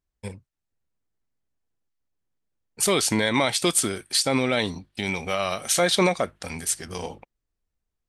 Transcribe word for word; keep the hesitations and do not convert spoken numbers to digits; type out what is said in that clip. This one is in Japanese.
えそうですね。まあ一つ下のラインっていうのが最初なかったんですけど、